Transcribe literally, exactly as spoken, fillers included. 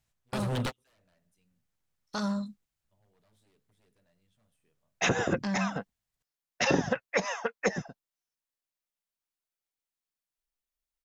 因为他们都在南京。嗯。然后我当时也不是也在南京上学嘛。嗯。